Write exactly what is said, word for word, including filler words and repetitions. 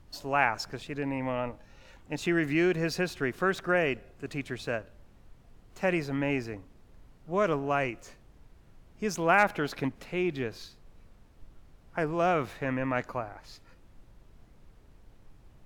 last because she didn't even want to. And she reviewed his history. First grade, the teacher said. Teddy's amazing. What a light. His laughter is contagious. I love him in my class.